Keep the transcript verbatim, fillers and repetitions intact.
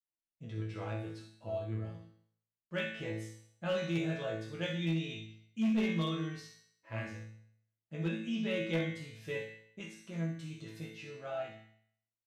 into a drive that's all your own. Brake kits, L E D headlights, whatever you need, eBay Motors has it. And with eBay Guaranteed Fit, it's guaranteed to fit your ride